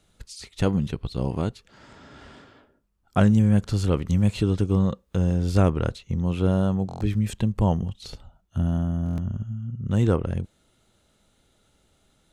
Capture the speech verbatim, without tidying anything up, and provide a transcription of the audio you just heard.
chciałbym cię pocałować, ale nie wiem jak to zrobić, nie wiem jak się do tego e, zabrać i może mógłbyś mi w tym pomóc. E, no i dobra,